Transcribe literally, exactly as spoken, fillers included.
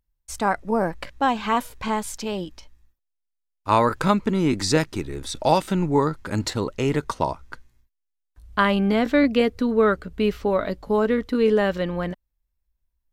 Start work by half past eight. Our company executives often work until eight o'clock. I never get to work before a quarter to eleven when